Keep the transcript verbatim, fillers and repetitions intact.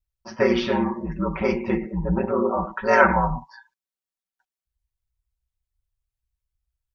station is located in the middle of Claremont.